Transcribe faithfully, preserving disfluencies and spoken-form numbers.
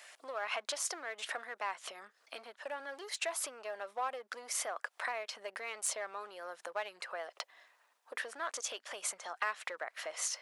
Laura had just emerged from her bathroom and had put on a loose dressing gown of wadded blue silk prior to the grand ceremonial of the wedding toilet, which was not to take place until after breakfast.